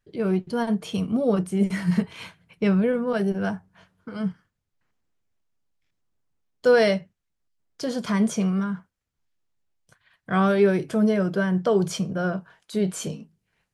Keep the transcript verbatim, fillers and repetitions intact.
有一段挺墨迹的，也不是墨迹吧，嗯，对，就是弹琴嘛，然后有中间有段斗琴的剧情，